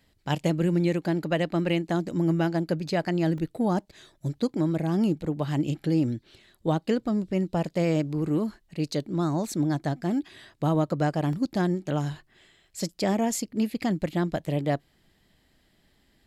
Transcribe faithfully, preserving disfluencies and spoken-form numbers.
Partai Buruh menyerukan kepada pemerintah untuk mengembangkan kebijakan yang lebih kuat untuk memerangi perubahan iklim. Wakil pemimpin Partai Buruh, Richard Marles, mengatakan bahwa kebakaran hutan telah secara signifikan berdampak terhadap